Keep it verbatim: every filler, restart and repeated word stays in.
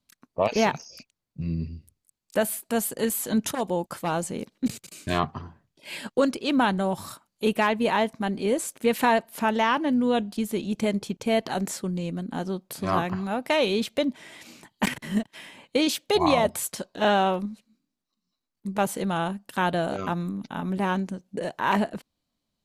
Was? Ja. Hm. Das, das ist ein Turbo quasi. Ja. Und immer noch, egal wie alt man ist, wir ver verlernen nur diese Identität anzunehmen. Also zu ja. sagen, okay, ich bin, ich bin wow. jetzt, äh, was immer gerade ja. am, am Lernen, äh,